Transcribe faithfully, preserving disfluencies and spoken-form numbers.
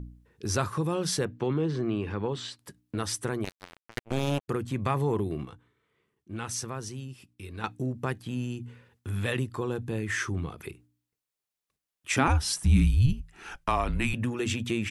Zachoval se pomezný hvost na straně proti Bavorům, na svazích i na úpatí velikolepé Šumavy. Část její a nejdůležitější